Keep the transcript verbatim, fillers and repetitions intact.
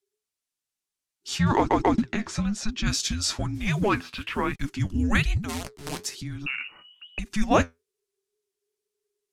Here are, are, are the excellent suggestions for new wines to try if you already know what to use. If you like